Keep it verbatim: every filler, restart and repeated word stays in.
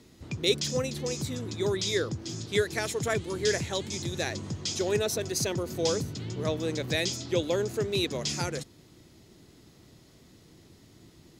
Make twenty twenty-two your year. Here at Castro Tribe, we're here to help you do that. Join us on December fourth. We're holding an event. You'll learn from me about how to